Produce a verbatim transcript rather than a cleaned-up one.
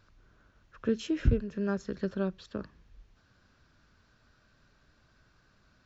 включи фильм двенадцать лет рабства